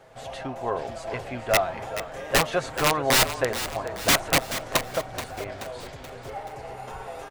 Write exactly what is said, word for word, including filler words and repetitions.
two worlds if you die. Don't just go to the last save point. That's how fucked up this game is.